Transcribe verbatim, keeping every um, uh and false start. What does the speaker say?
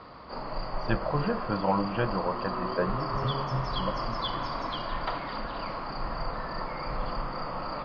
Ces projets faisant l'objet de requêtes détaillées sont identifiés.